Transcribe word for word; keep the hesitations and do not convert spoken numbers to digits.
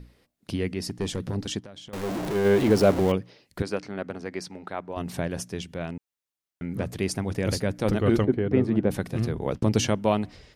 kiegészítése vagy pontosítása, hogy ő igazából közvetlenül ebben az egész munkában, fejlesztésben vett részt, nem volt érdekelte, hanem ő, ő pénzügyi befektető mm. volt. Pontosabban